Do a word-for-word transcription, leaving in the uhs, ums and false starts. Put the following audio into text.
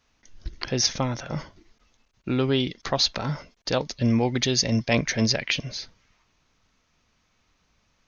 His father, Louis Prosper, dealt in mortgages and bank transactions.